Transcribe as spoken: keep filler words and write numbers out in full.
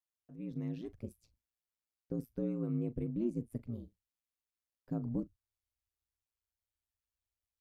подвижная жидкость, то стоило мне приблизиться к ней, как будто